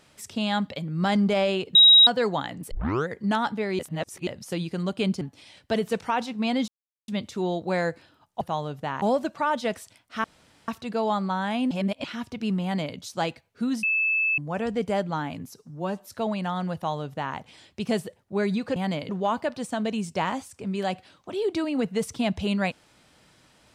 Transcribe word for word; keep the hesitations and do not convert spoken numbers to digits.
Camp and Monday, other ones are not very expensive, so you can look into them. But it's a project management tool where all of that, all the projects have, have to go online and they have to be managed. Like who's, what are the deadlines? What's going on with all of that? Because where you could manage, walk up to somebody's desk and be like, what are you doing with this campaign right now?